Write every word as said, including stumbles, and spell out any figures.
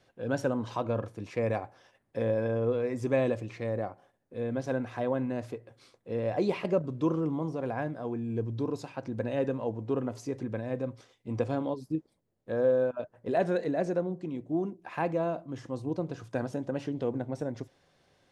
آه، مثلا حجر في الشارع، آه، زبالة في الشارع، آه، مثلا حيوان نافق، آه، اي حاجة بتضر المنظر العام او اللي بتضر صحة البني ادم او بتضر نفسية البني ادم. انت فاهم قصدي؟ آه، الاذى الاذى ده ممكن يكون حاجة مش مظبوطة انت شفتها، مثلا انت ماشي انت وابنك مثلا،